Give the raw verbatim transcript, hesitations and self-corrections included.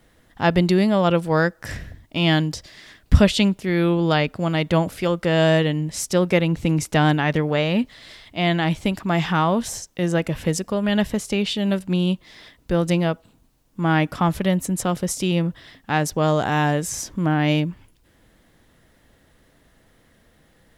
I've been doing a lot of work and pushing through, like when I don't feel good, and still getting things done either way. And I think my house is like a physical manifestation of me building up my confidence and self-esteem, as well as my